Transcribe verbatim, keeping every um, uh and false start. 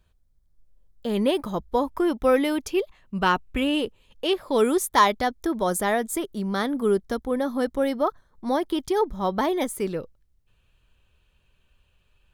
এনে ঘপহকৈ ওপৰলৈ উঠিল! বাপৰে! এই সৰু ষ্টাৰ্টআপটো বজাৰত যে ইমান গুৰুত্বপূৰ্ণ হৈ পৰিব মই কেতিয়াও ভবাই নাছিলো।